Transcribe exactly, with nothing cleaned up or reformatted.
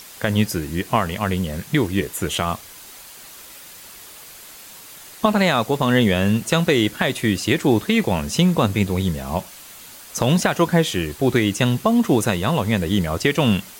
该女子于二零二零年六月自杀。澳大利亚国防人员将被派去协助推广新冠病毒疫苗。从下周开始，部队将帮助在养老院的疫苗接种